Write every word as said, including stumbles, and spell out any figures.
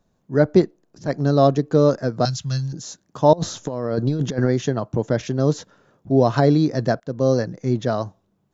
Rapid technological advancements calls for a new generation of professionals who are highly adaptable and agile.